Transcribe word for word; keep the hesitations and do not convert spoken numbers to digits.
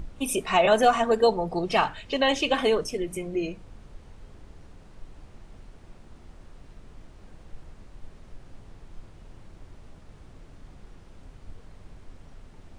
一起拍，然后最后还会给我们鼓掌，真的是一个很有趣的经历。